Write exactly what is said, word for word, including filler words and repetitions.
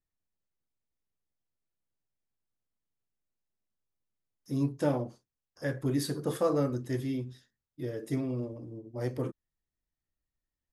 Então, é por isso que eu estou falando. Teve, é, tem um- uma reportagem